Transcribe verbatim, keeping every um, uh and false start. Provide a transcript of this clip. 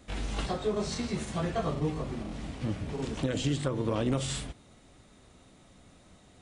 社長が指示されたかどうかというところですか。いや、指示したことがあります。